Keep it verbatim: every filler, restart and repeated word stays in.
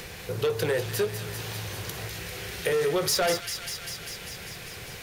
دوت نت. ويب سايت